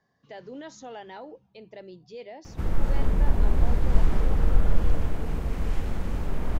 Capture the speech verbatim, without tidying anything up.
D'una sola nau, entre mitgeres, coberta amb volta de canó.